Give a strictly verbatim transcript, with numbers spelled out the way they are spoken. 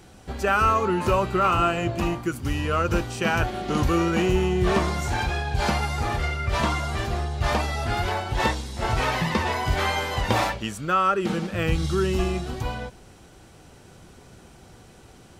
Doubters all cry because we are the chat who believes. He's not even angry.